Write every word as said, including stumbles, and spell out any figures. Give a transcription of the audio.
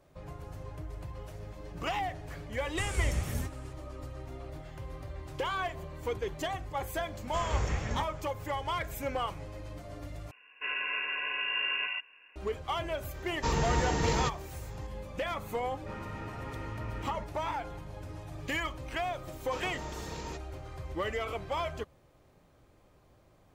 Break your limits. Dive for the ten percent more out of your maximum. Will only speak on your behalf. Therefore, how bad do you crave for it when you are about to